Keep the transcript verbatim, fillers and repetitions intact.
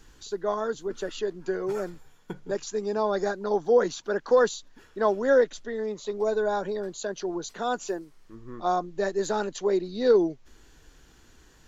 cigars, which I shouldn't do. And next thing you know, I got no voice. But of course, you know, we're experiencing weather out here in central Wisconsin mm-hmm. um, that is on its way to you.